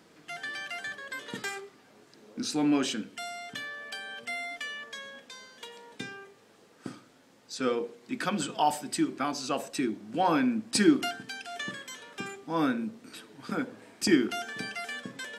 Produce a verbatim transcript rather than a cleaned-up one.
In slow motion. So it comes off the two, it bounces off the two. One, two. One, two.